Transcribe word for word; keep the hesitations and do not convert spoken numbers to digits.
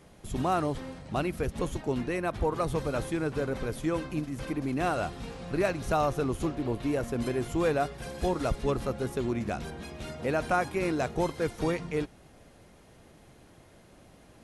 Humanos manifestó su condena por las operaciones de represión indiscriminada realizadas en los últimos días en Venezuela por las fuerzas de seguridad. El ataque en la corte fue el